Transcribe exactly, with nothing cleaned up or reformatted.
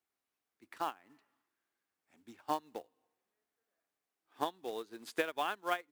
Be kind and be humble. Humble is instead of I'm right and